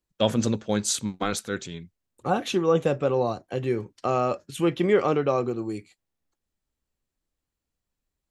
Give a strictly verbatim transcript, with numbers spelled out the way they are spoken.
Dolphins on the points, minus thirteen. I actually like that bet a lot. I do. Uh, Zwick, give me your underdog of the week.